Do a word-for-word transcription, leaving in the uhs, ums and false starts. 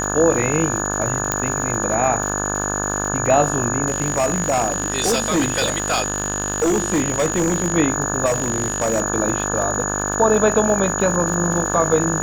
Porém, a gente tem que lembrar que gasolina tem validade. Exatamente, seja, é limitado. Ou seja, vai ter muito veículo com gasolina espalhado pela estrada, porém vai ter um momento que as gasolinas vão ficar velhas